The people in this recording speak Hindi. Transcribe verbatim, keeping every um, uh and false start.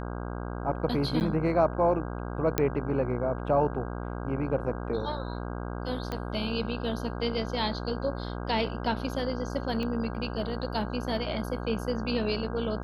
आपका फेस भी अच्छा। नहीं दिखेगा आपका, और थोड़ा क्रिएटिव भी लगेगा। आप चाहो तो ये भी कर सकते हो। हाँ, कर सकते हैं, ये भी कर सकते हैं। जैसे आजकल तो का, काफी सारे जैसे फनी मिमिक्री कर रहे हैं, तो काफी सारे ऐसे फेसेस भी अवेलेबल होते